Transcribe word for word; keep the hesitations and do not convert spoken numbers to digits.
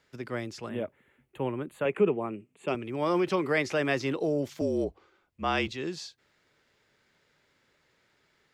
for the Grand Slam yep. tournament. So he could have won so many more. And we're talking Grand Slam as in all four majors.